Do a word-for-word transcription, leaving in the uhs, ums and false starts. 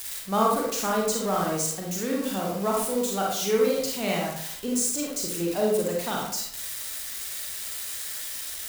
Margaret tried to rise and drew her ruffled, luxuriant hair instinctively over the cut.